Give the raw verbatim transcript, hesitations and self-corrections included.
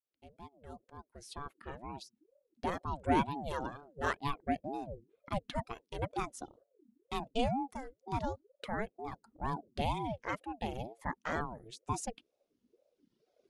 A big notebook with soft covers, dabbled red and yellow, not yet written in. I took it in a pencil, and in the little turret nook wrote day after day for hours this again.